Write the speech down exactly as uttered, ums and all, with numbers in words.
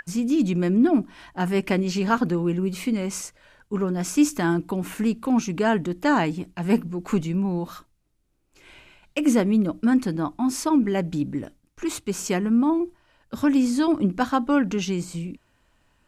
Zidi du même nom, avec Annie Girardot et Louis de Funès, où l'on assiste à un conflit conjugal de taille, avec beaucoup d'humour. Examinons maintenant ensemble la Bible. Plus spécialement, relisons une parabole de Jésus.